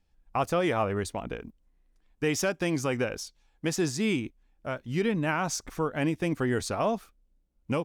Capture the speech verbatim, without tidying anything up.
I'll tell you how they responded. They said things like this. Missus Z, uh, you didn't ask for anything for yourself? Nope.